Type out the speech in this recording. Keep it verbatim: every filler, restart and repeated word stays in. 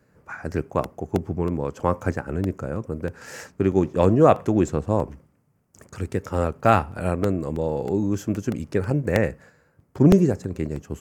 봐야 될 것 같고 그 부분은 뭐 정확하지 않으니까요. 그런데 그리고 연휴 앞두고 있어서 그렇게 강할까라는 뭐 의심도 좀 있긴 한데 분위기 자체는 굉장히 좋습니다.